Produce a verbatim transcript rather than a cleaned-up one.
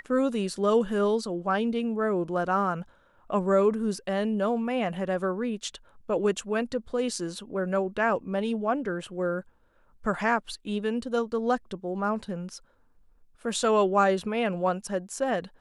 Through these low hills a winding road led on, a road whose end no man had ever reached, but which went to places where no doubt many wonders were, perhaps even to the Delectable Mountains. For so a wise man once had said,